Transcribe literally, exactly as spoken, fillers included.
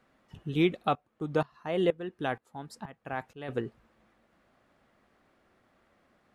lead up to the high level platforms at track level.